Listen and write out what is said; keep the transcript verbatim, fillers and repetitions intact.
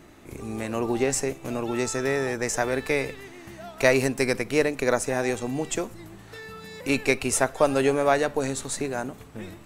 Me enorgullece, me enorgullece de, de, de saber que, que hay gente que te quieren, que gracias a Dios son muchos, y que quizás cuando yo me vaya, pues eso siga, ¿no? Sí.